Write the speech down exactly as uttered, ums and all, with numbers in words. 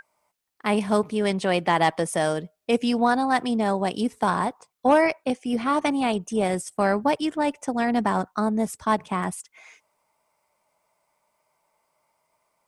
I hope you enjoyed that episode. If you want to let me know what you thought, or if you have any ideas for what you'd like to learn about on this podcast,